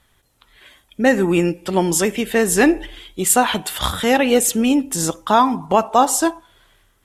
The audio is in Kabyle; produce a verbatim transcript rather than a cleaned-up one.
Ma d win n tlemẓit ifazen, iṣaḥ-d fexxir, yasmin n tzeqqa n waṭas.